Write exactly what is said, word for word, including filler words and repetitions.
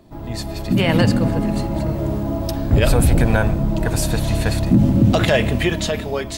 Use fifty fifty. Yeah, let's go for fifty fifty. Yeah. So if you can um, give us fifty fifty. Okay, computer take away.